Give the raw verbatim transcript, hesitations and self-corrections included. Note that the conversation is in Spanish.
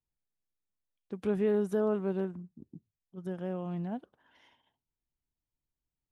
¿Tú prefieres devolver el o de rebobinar?